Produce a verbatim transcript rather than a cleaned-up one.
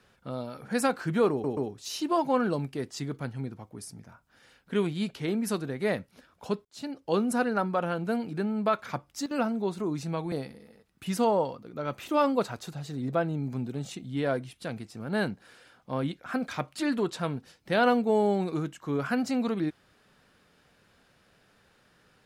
어, 회사 급여로 십억 원을 넘게 지급한 혐의도 받고 있습니다. 그리고 이 개인 비서들에게 거친 언사를 남발하는 등 이른바 갑질을 한 것으로 의심하고 비서가 필요한 것 자체도 사실 일반인 분들은 쉬, 이해하기 쉽지 않겠지만은 어, 이, 한 갑질도 참 대한항공 그, 그 한진그룹 일